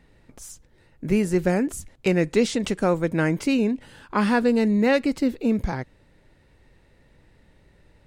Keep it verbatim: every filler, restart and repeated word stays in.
These events, in addition to COVID nineteen, are having a negative impact